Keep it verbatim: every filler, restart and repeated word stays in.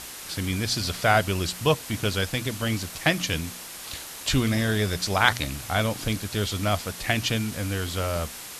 I mean, this is a fabulous book because I think it brings attention to an area that's lacking. I don't think that there's enough attention and there's a